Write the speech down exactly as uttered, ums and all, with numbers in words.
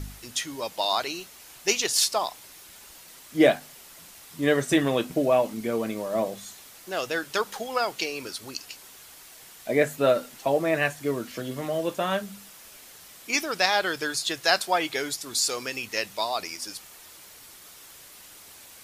into a body, they just stop. Yeah. You never see them really pull out and go anywhere else. No, their their pull-out game is weak. I guess the tall man has to go retrieve them all the time? Either that, or there's just... That's why he goes through so many dead bodies, is